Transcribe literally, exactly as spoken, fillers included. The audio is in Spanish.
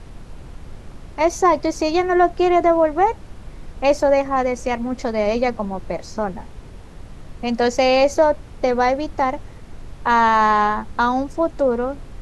Exacto, y si ella no lo quiere devolver, eso deja de desear mucho de ella como persona. Entonces eso te va a evitar a, a un futuro